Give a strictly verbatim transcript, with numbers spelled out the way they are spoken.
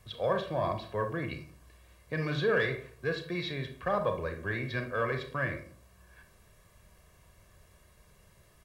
or swamps for breeding. In Missouri, this species probably breeds in early spring.